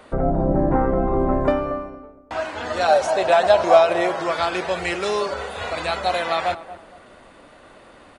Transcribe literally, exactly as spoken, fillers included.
Ya, setidaknya dua, dua kali pemilu ternyata relawan